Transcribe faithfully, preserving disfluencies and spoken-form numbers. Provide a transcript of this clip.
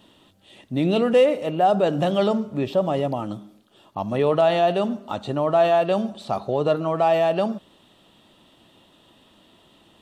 നിങ്ങളുടെ എല്ലാ ബന്ധങ്ങളും വിഷമയമാണ്. അമ്മയോടായാലും അച്ഛനോടായാലും സഹോദരനോടായാലും